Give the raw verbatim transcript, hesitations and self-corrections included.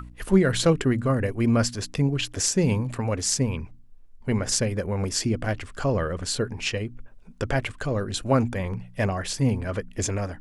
If we are so to regard it, we must distinguish the seeing from what is seen. We must say that when we see a patch of color of a certain shape, the patch of color is one thing and our seeing of it is another.